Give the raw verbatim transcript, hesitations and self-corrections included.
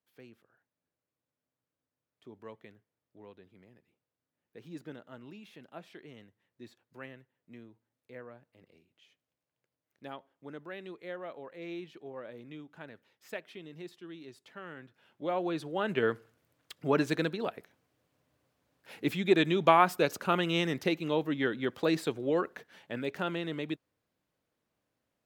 favor to a broken world and humanity. That he is going to unleash and usher in this brand new era and age. Now, when a brand new era or age or a new kind of section in history is turned, we always wonder, what is it going to be like? If you get a new boss that's coming in and taking over your, your place of work, and they come in and maybe